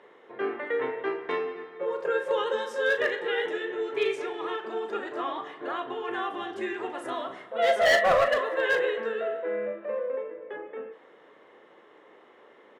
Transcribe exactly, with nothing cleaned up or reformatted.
Autrefois dans ce retraite nous disions à contre-temps la bonne aventure au passant, mais c'est pas la vérité.